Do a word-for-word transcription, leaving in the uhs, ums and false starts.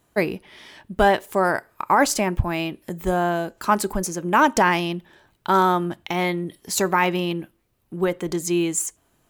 free. But for our standpoint, the consequences of not dying um, and surviving with the disease